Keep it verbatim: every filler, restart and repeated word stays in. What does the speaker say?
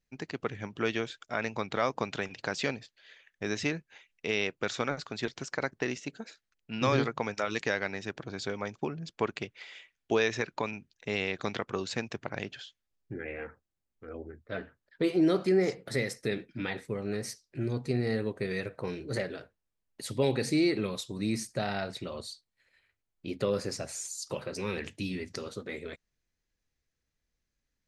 que, por ejemplo, ellos han encontrado contraindicaciones. Es decir, eh, personas con ciertas características, no es Ujú. recomendable que hagan ese proceso de mindfulness porque puede ser con- eh, contraproducente para ellos. Ya, algo mental. Oye, y no tiene, o sea, este mindfulness no tiene algo que ver con, o sea, lo- supongo que sí, los budistas, los, y todas esas cosas, ¿no? El Tíbet y todo eso, me